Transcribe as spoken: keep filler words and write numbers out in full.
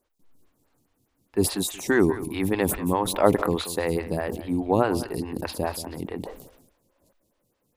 This is true, even if most articles say that he was assassinated.